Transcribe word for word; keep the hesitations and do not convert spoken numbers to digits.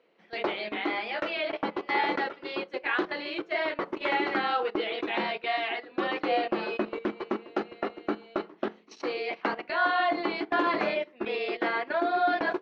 ادعي معايا ويا الحنانة بنيتك عقليتها مزيانة وادعي معايا كاع المكامين. شي حركة اللي طالع في ميلانو